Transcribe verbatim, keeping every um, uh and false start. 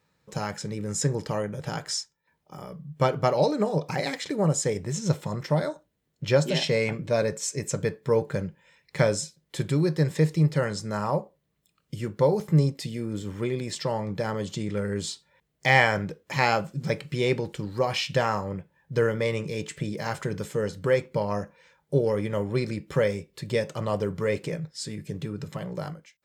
attacks and even single target attacks. Uh, but but all in all, I actually want to say this is a fun trial. Just yeah. a shame that it's it's a bit broken, because to do it in fifteen turns now, you both need to use really strong damage dealers and have like be able to rush down the remaining H P after the first break bar, or you know really pray to get another break in so you can do the final damage.